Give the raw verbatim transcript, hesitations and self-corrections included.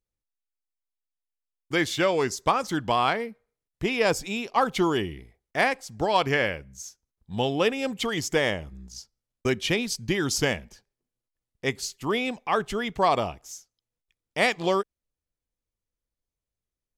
This show is sponsored by P S E Archery, Axe Broadheads, Millennium Tree Stands, The Chase Deer Scent, Extreme Archery Products, Antler